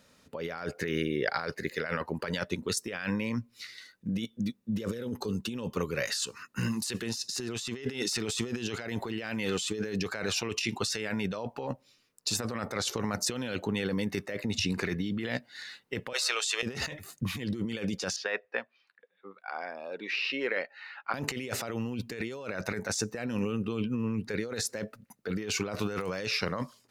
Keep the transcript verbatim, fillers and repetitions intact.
poi altri, altri che l'hanno accompagnato in questi anni, di, di, di avere un continuo progresso. Se, pens- se, lo si vede, se lo si vede giocare in quegli anni e lo si vede giocare solo cinque sei anni dopo, c'è stata una trasformazione in alcuni elementi tecnici incredibile, e poi se lo si vede nel duemiladiciassette a riuscire anche lì a fare un ulteriore, a trentasette anni, un, un ulteriore step, per dire, sul lato del rovescio, no?